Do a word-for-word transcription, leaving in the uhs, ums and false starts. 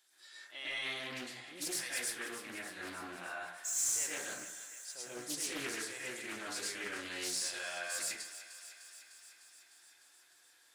And in this case, we're looking at the number seven. So we can see there's a few numbers here and these uh, six.